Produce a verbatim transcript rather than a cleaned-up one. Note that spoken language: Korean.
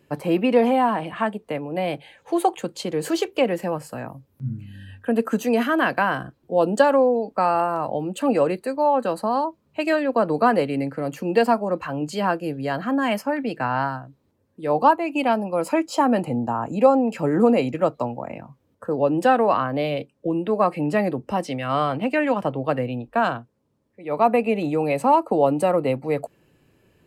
대비를 해야 하기 때문에 후속 조치를 수십 개를 세웠어요. 음. 그런데 그 중에 하나가 원자로가 엄청 열이 뜨거워져서 해결료가 녹아내리는 그런 중대사고를 방지하기 위한 하나의 설비가 여과백이라는 걸 설치하면 된다. 이런 결론에 이르렀던 거예요. 그 원자로 안에 온도가 굉장히 높아지면 해결료가 다 녹아내리니까 그 여과배기를 이용해서 그 원자로 내부에